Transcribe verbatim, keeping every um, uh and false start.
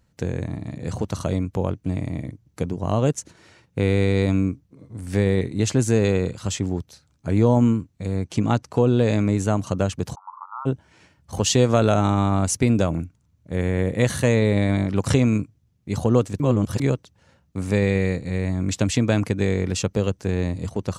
איכות החיים פה על פני כדור הארץ, ויש לזה חשיבות. היום כמעט כל מיזם חדש בתחום החלל חושב על הספין דאון, איך לוקחים יכולות וטכנולוגיות ומשתמשים בהם כדי לשפר את איכות החיים.